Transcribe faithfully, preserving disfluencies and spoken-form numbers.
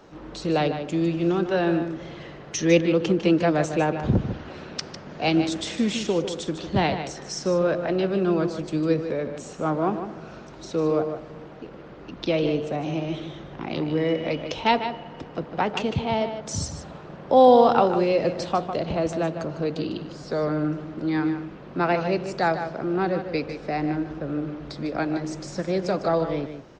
to like do, you know, the dread-looking thing cover slap, and too short to plait. So I never know what to do with it. So I wear a cap, a bucket hat, or I wear a top that has like a hoodie. So yeah, my head stuff, I'm not a big fan of them, to be honest.